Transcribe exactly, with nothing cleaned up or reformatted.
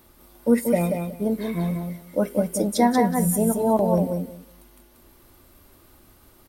Urfan lemḥan ur ten-ttaǧǧa ad d-zzin ɣur-wen.